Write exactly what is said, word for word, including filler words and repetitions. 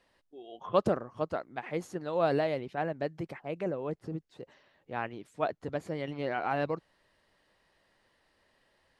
وخطر خطر، بحس ان هو لا يعني فعلا بدي كحاجه لو هو اتثبت في، يعني في وقت مثلا، يعني على برضه